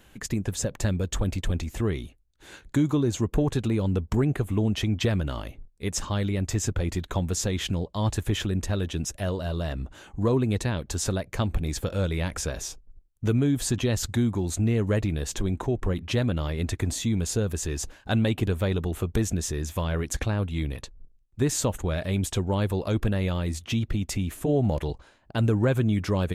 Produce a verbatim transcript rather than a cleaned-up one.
sixteenth of September twenty twenty-three. Google is reportedly on the brink of launching Gemini, its highly anticipated conversational artificial intelligence L L M, rolling it out to select companies for early access. The move suggests Google's near readiness to incorporate Gemini into consumer services and make it available for businesses via its cloud unit. This software aims to rival OpenAI's G P T four model and the revenue-driving